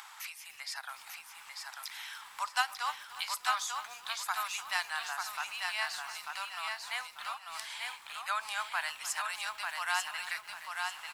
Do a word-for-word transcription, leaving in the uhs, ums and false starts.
difícil desarrollo, difícil desarrollo. Por tanto, estos puntos facilitan a las familias un entorno neutro, idóneo para el desarrollo temporal del